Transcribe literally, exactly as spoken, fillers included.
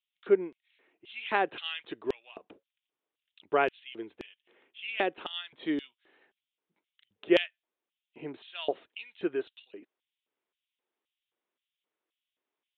couldn't, he had time to grow up. Brad Stevens did. He had time to get himself into this place.